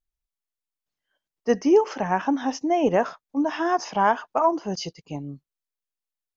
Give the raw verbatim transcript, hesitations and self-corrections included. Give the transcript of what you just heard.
De dielfragen hast nedich om de haadfraach beäntwurdzje te kinnen.